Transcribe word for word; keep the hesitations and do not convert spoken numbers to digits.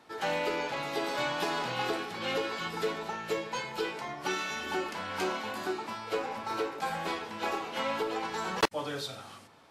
পদযাত্রা